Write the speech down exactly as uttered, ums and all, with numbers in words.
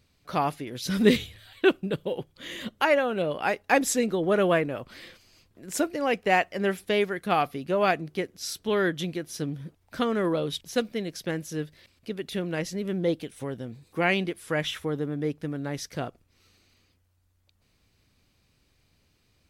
coffee or something. I don't know. I don't know. I, I'm single. What do I know? Something like that, and their favorite coffee. Go out and get splurge and get some Kona roast, something expensive. Give it to them nice and even make it for them. Grind it fresh for them and make them a nice cup.